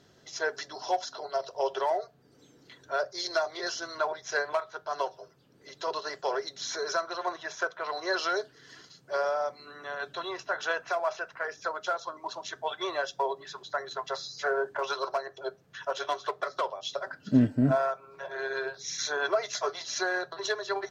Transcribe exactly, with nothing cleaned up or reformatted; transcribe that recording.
Widuchowską nad Odrą i na Mierzyn na ulicę Marcepanową. I to do tej pory. I zaangażowanych jest setka żołnierzy. To nie jest tak, że cała setka jest cały czas, oni muszą się podmieniać, bo nie są w stanie cały czas każdy normalnie, znaczy non-stop pracować, tak? Mm-hmm. No i co, nic, będziemy działali